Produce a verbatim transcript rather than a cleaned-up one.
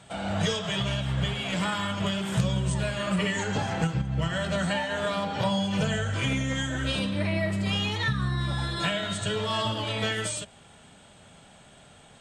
You'll be left behind with those down here who wear their hair up on their ears. If your hair's too long, hair's too long, there's